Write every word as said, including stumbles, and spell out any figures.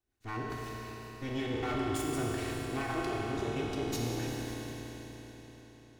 ván. Tuy nhiên bà bổ sung rằng bà có thể muốn thể hiện thiện trí.